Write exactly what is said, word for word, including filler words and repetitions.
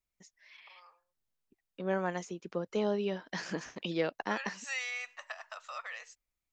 Y mi hermana así, tipo, te odio. Y yo, ah. Sí, pobrecito.